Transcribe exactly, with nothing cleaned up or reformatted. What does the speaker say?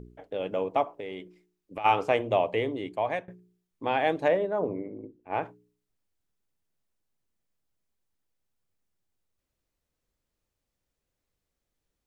Rồi đầu tóc thì vàng xanh đỏ tím gì có hết, mà em thấy nó cũng hả.